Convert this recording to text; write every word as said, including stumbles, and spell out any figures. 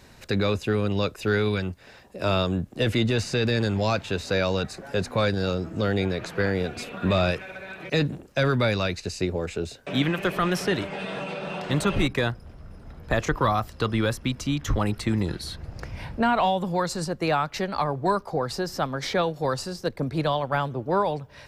To go through and look through, and um, if you just sit in and watch a sale, it's it's quite a learning experience. But it, everybody likes to see horses, even if they're from the city. In Topeka, Patrick Roth, W S B T twenty-two News. Not all the horses at the auction are work horses. Some are show horses that compete all around the world.